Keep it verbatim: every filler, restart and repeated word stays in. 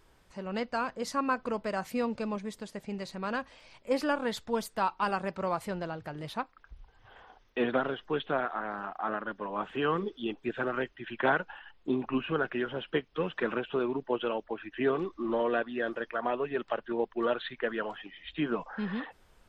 Barceloneta, esa macrooperación que hemos visto este fin de semana, ¿es la respuesta a la reprobación de la alcaldesa? Es la respuesta a, a la reprobación y empiezan a rectificar incluso en aquellos aspectos que el resto de grupos de la oposición no le habían reclamado y el Partido Popular sí que habíamos insistido. Uh-huh.